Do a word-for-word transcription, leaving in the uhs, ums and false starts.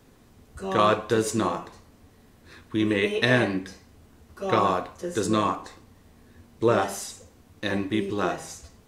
God, God does not. We may end. God does not. Bless and be blessed.